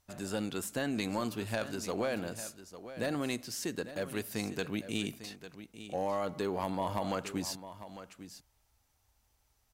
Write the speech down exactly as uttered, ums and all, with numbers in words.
this understanding, once we have this awareness, then we need to see that everything that we eat, or the, how much we